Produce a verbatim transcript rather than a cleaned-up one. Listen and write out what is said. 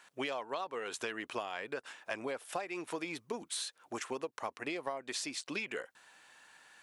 "We are robbers," they replied, "and we're fighting for these boots, which were the property of our deceased leader."